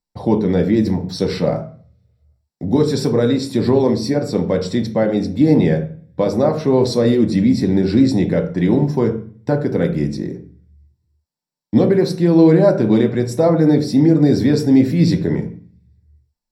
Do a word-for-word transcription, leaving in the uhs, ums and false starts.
Охота на ведьм в США. Гости собрались с тяжелым сердцем почтить память гения, познавшего в своей удивительной жизни как триумфы, так и трагедии. Нобелевские лауреаты были представлены всемирно известными физиками.